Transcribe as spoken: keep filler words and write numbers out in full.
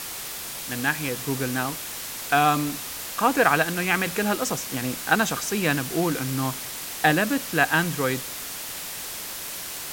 من ناحية جوجل ناو قادر على انه يعمل كل هالقصص. يعني انا شخصيا بقول انه قلبت لاندرويد